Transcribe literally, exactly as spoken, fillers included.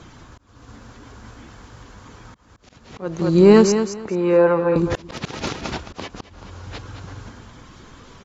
Подъезд первый.